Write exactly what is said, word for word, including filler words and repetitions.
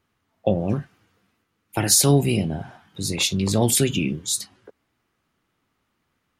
Or, Varsoviana position is also used.